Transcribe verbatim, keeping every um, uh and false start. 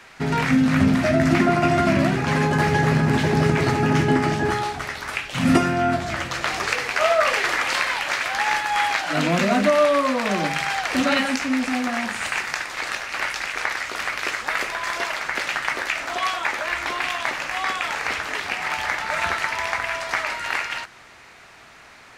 もありがとう。素晴らしいございます。